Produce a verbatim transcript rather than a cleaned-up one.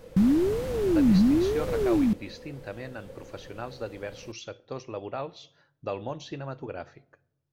La distinció recau indistintament en professionals de diversos sectors laborals del món cinematogràfic.